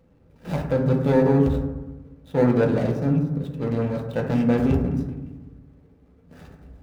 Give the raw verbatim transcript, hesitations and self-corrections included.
After the Toros sold their license, the stadium was threatened by vacancy.